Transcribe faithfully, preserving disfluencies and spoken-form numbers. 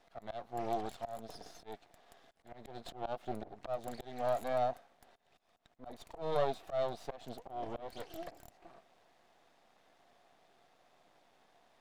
come out for all the time. This is sick. You don't get it too often, but the buzz I'm getting right now makes all those failed sessions all worth it.